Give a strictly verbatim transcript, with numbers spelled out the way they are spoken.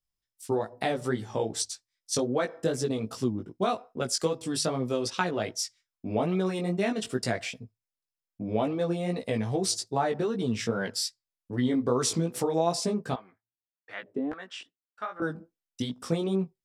for every host. So what does it include? Well, let's go through some of those highlights. one million dollars in damage protection, one million dollars in host liability insurance, reimbursement for lost income, pet damage covered, deep cleaning,